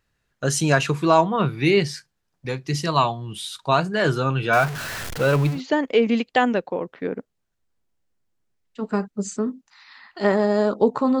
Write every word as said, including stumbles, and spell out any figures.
Assim, acho que eu fui lá uma vez, deve ter, sei lá, uns quase dez anos já. Eu era O muito. yüzden evlilikten de korkuyorum. Çok haklısın. Ee, o konuda